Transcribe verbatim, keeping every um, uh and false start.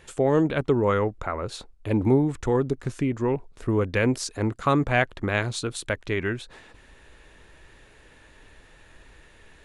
formed at the royal palace and moved toward the cathedral through a dense and compact mass of spectators.